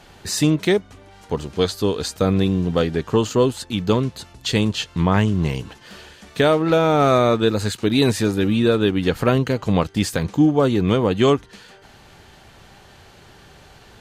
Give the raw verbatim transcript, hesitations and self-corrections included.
sin que, por supuesto, Standing by the Crossroads y Don't Change My Name, que habla de las experiencias de vida de Villafranca como artista en Cuba y en Nueva York,